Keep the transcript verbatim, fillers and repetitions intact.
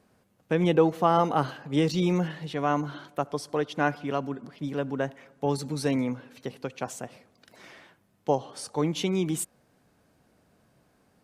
Pevně doufám a věřím, že vám tato společná chvíle bude, chvíle bude povzbuzením v těchto časech. Po skončení vysílání